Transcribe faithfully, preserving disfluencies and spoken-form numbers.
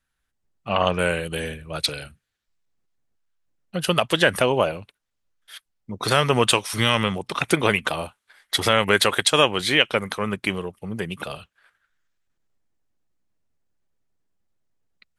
아, 네, 네, 맞아요. 전 나쁘지 않다고 봐요. 뭐 그 사람도 뭐 저 구경하면 뭐 똑같은 거니까. 저 사람 왜 저렇게 쳐다보지? 약간 그런 느낌으로 보면 되니까.